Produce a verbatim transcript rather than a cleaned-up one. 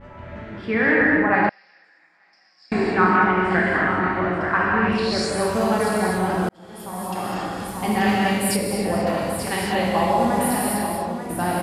Here, what I do is not have any stretch marks on my floor. I use their real letter formula, and then I mix it with oil, and I put it all over my stomach, but